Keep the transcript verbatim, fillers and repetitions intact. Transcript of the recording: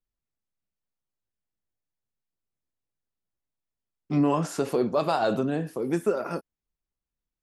Nossa, foi babado, né? Foi bizarro.